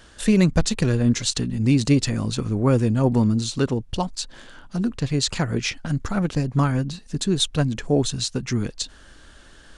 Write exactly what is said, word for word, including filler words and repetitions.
Feeling particularly interested in these details of the worthy nobleman's little plot, I looked at his carriage and privately admired the two splendid horses that drew it.